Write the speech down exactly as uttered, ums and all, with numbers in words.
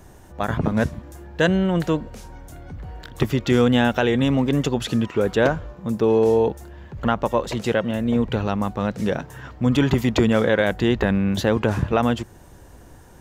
parah banget. Dan untuk di videonya kali ini mungkin cukup segini dulu aja. Untuk kenapa kok si cirapnya ini udah lama banget nggak muncul di videonya W R A D, dan saya udah lama juga